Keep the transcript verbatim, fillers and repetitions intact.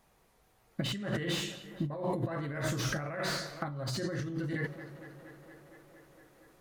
Així mateix, va ocupar diversos càrrecs en la seva junta directiva.